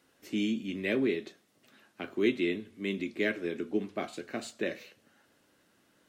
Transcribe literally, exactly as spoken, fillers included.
tŷ I newid, ac wedyn mynd I gerdded o gwmpas y castell.